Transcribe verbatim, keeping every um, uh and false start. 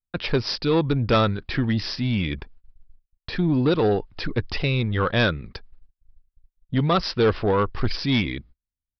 Much has still been done to recede, too little to attain your end. You must therefore proceed.